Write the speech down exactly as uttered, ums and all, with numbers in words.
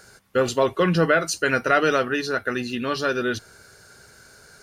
Pels balcons oberts penetrava la brisa caliginosa de les nits.